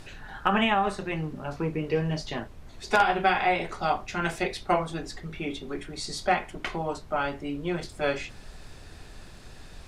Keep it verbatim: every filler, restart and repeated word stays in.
How many hours have been have we been doing this, Jen? We started about eight o'clock trying to fix problems with this computer, which we suspect were caused by the newest version.